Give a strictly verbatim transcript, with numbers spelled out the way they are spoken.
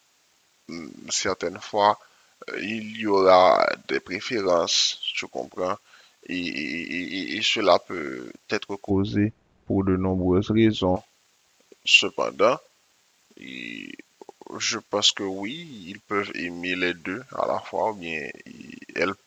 certaines fois, il y aura des préférences, tu comprends, et, et- et cela peut être causé pour de nombreuses raisons. Cependant, et je pense que oui, ils peuvent aimer les deux à la fois, ou bien ils- elles